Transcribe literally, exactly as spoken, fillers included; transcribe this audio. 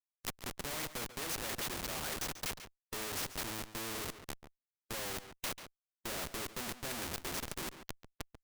The point of this exercise is to do, well, yeah, the independent basically.